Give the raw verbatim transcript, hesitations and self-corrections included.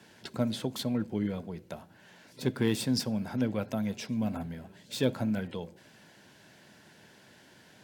독특한 속성을 보유하고 있다. 즉 그의 신성은 하늘과 땅에 충만하며 시작한 날도